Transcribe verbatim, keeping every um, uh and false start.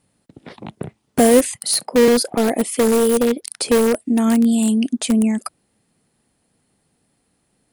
Both schools are affiliated to Nanyang Junior College.